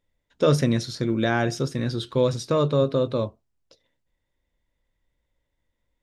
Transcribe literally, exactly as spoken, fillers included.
Todos tenían sus celulares, todos tenían sus cosas, todo, todo, todo, todo.